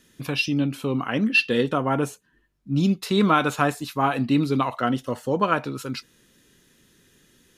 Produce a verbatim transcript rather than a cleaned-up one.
in verschiedenen Firmen eingestellt. Da war das nie ein Thema. Das heißt, ich war in dem Sinne auch gar nicht darauf vorbereitet. Das